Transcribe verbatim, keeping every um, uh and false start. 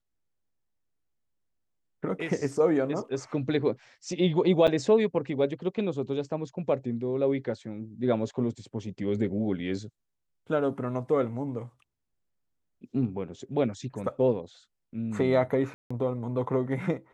Creo que es Es, obvio, es, ¿no? es complejo. Sí, igu- igual, es obvio, porque igual yo creo que nosotros ya estamos compartiendo la ubicación, digamos, con los dispositivos de Google y eso. Claro, pero no todo el mundo. Mm, Bueno, sí, bueno, sí, con Está- todos. Sí, Mm, acá dice todo el mundo, creo que